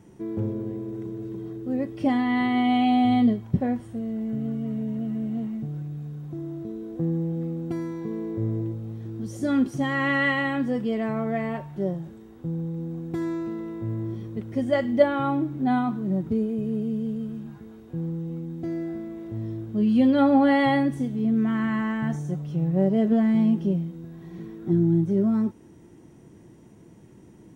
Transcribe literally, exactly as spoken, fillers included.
We're kind of perfect. Well, sometimes I get all wrapped up because I don't know who to be. Well, you know when to be my security blanket and when to